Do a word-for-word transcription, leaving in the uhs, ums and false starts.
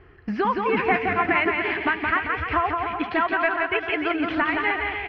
So viel Temperament, man kann nicht kaum, ich glaube, wenn man dich in so eine kleine